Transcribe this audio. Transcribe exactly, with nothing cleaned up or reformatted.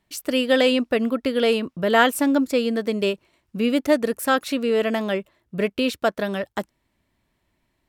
സ്ത്രീകളെയും പെൺകുട്ടികളെയും ബലാത്സംഗം ചെയ്യുന്നതിൻറെ വിവിധ ദൃക്സാക്ഷി വിവരണങ്ങൾ ബ്രിട്ടീഷ് പത്രങ്ങൾ അച്ചടിച്ചു.